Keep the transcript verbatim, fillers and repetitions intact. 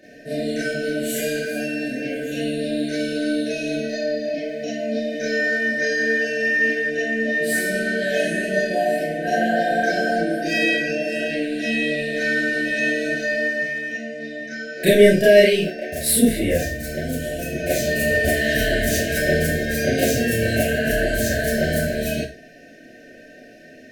Комментарий суфия.